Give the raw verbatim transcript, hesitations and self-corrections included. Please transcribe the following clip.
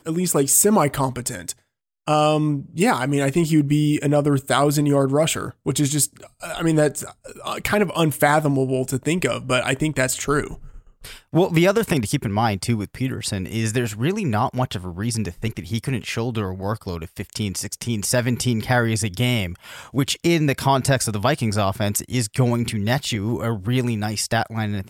at least like semi-competent, um, yeah, I mean, I think he would be another thousand yard rusher, which is just, I mean, that's kind of unfathomable to think of, but I think that's true. Well, the other thing to keep in mind, too, with Peterson is there's really not much of a reason to think that he couldn't shoulder a workload of fifteen, sixteen, seventeen carries a game, which in the context of the Vikings offense is going to net you a really nice stat line